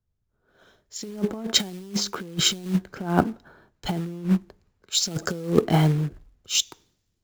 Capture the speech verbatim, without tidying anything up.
Singapore Chinese Recreation Club Penang Circle and